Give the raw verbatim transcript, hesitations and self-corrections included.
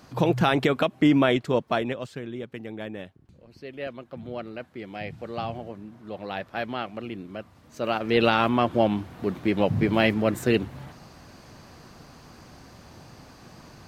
ของทานเกี่ยวกับปีใหม่ทั่วไปในออสเตรเลียเป็นอย่างไรแน่ออสเตรเลียมันก็ม่วนและปีใหม่คนลาวเฮาก็หลวงหลายภายมากมาลิ้นมาสละเวลามาร่วมบุญปีหมอกปีใหม่ม่วนซื่น